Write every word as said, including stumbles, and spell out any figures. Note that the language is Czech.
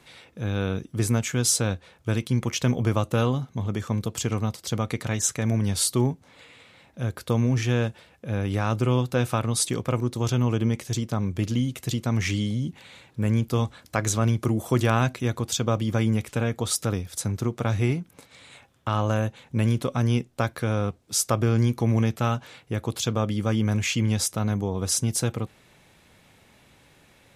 Vyznačuje se velikým počtem obyvatel, mohli bychom to přirovnat třeba ke krajskému městu, k tomu, že jádro té farnosti je opravdu tvořeno lidmi, kteří tam bydlí, kteří tam žijí. Není to takzvaný průchodák, jako třeba bývají některé kostely v centru Prahy, ale není to ani tak stabilní komunita, jako třeba bývají menší města nebo vesnice.